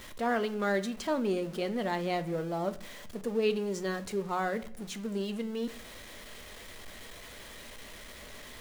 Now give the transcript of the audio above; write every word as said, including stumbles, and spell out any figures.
Darling Margie, tell me again that I have your love, that the waiting is not too hard, that you believe in me.